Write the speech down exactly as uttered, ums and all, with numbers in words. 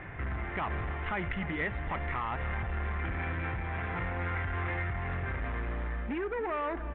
กับ Thai พี บี เอส Podcast View the World